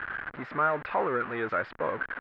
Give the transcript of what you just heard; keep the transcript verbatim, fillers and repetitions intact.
He smiled tolerantly as I spoke,